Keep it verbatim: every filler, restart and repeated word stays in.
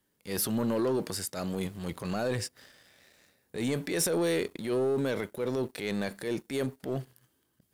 Eh, su monólogo pues está muy, muy con madres. De ahí empieza, güey. Yo me recuerdo que en aquel tiempo